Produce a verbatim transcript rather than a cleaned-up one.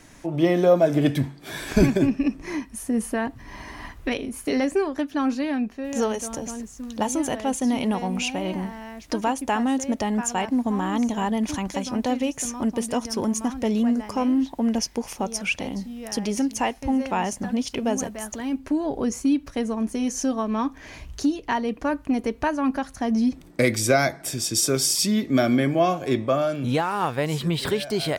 Bien là, malgré tout. C'est ça. Lass uns replonger un peu. So ist es. Lass uns etwas in Erinnerung schwelgen. Du warst damals mit deinem zweiten Roman gerade in Frankreich unterwegs und bist auch zu uns nach Berlin gekommen, um das Buch vorzustellen. Zu diesem Zeitpunkt war es noch nicht übersetzt. Qui, à l'époque, n'était pas encore traduit. Exact, c'est ça. Si ma mémoire est bonne. Ja, wenn ich mich richtig erinnere,